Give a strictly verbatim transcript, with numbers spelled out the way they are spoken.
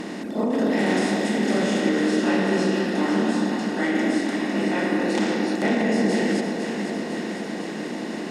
Over the past two plus years, I've visited farms, ranches, and agribusinesses and businesses